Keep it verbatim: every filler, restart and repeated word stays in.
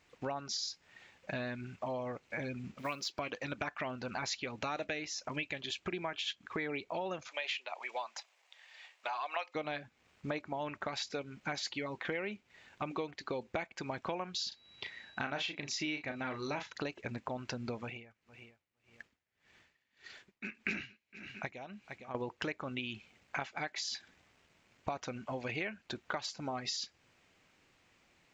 runs um, or um, runs by the, in the background an S Q L database, and we can just pretty much query all information that we want. Now, I'm not going to make my own custom S Q L query. I'm going to go back to my columns, and as you can see, you can now left click in the content over here. Over here, over here. again, again, I will click on the F X button over here to customize